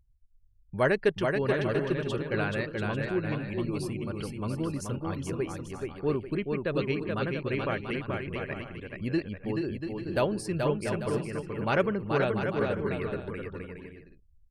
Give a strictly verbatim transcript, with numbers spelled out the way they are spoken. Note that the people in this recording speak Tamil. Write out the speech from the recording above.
வழக்கற்றுப் போன மருத்துவச் சொற்களான மங்கோலியன் இடியோசி மற்றும் மங்கோலிசம் ஆகியவை ஒரு குறிப்பிட்ட வகை மனக் குறைபாட்டை பாதிக்கின்றன. இது இப்போது டவுன் சிண்ட்ரோம் எனப்படும் மரபணு கோளாறுடன் தொடர்புடையது.